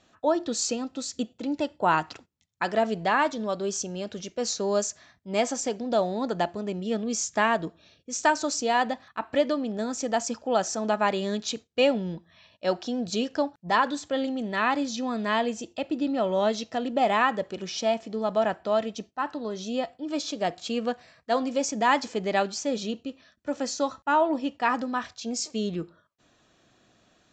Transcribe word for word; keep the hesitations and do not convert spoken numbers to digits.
oitocentos e trinta e quatro. A gravidade no adoecimento de pessoas nessa segunda onda da pandemia no estado está associada à predominância da circulação da variante P um. É o que indicam dados preliminares de uma análise epidemiológica liberada pelo chefe do Laboratório de Patologia Investigativa da Universidade Federal de Sergipe, professor Paulo Ricardo Martins Filho.